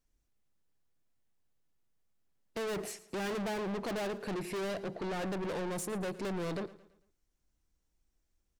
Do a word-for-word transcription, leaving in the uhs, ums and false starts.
Evet, yani ben bu kadar kalifiye okullarda bile olmasını beklemiyordum.